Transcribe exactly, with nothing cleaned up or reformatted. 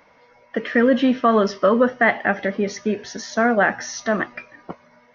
The trilogy follows Boba Fett after he escapes the Sarlacc's stomach.